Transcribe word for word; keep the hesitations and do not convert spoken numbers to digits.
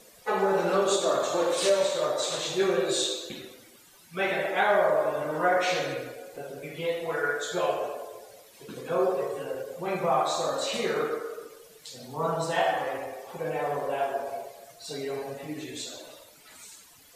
Where the nose starts, where the tail starts, what you do is make an arrow in the direction that you get where it's going. If the, nose, if the wing box starts here and runs that way, put an arrow that way so you don't confuse yourself.